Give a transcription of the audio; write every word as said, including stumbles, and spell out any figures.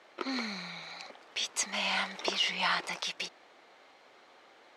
Hmm, bitmeyen bir rüyada gibi.